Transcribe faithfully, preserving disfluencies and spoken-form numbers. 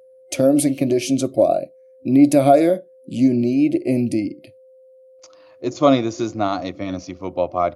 Terms and conditions apply. Need to hire? You need Indeed. It's funny, this is not a fantasy football podcast.